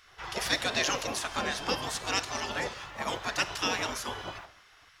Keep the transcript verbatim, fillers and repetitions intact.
qui fait que des gens qui ne se connaissent pas vont se connaître aujourd'hui et vont peut-être travailler ensemble.